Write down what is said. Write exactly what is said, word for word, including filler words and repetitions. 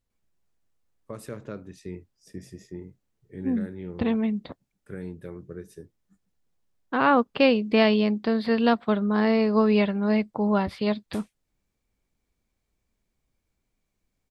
Fue hace bastante, sí, sí, sí, sí. En el Mm, año tremendo. treinta me parece. Ah, ok, de ahí entonces la forma de gobierno de Cuba, ¿cierto?